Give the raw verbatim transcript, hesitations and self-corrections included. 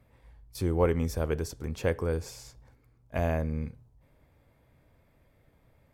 to what it means to have a discipline checklist. And